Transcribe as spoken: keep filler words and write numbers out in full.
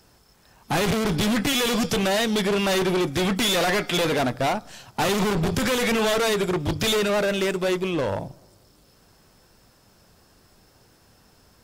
ఐదుగురు దివిటీలు వెలుగుతున్నాయి, మిగిలిన ఐదుగురు దివిటీలు ఎలగట్లేదు కనుక ఐదుగురు బుద్ధి కలిగిన వారు ఐదుగురు బుద్ధి లేని వారు అని లేదు బైబిల్లో.